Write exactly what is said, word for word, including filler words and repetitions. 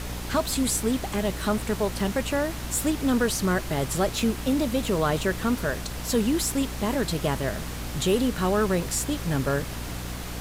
Helps you sleep at a comfortable temperature? Sleep Number smart beds let you individualize your comfort, so you sleep better together. J D Power ranks Sleep Number